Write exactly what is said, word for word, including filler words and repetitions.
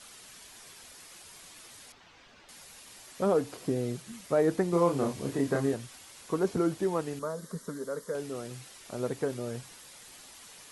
Ok, va, yo tengo uno, ok, también. ¿Cuál es el último animal que subió al arca de Noé? Al arca de Noé.